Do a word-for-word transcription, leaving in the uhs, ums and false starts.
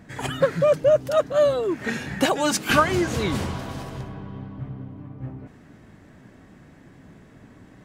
That was crazy.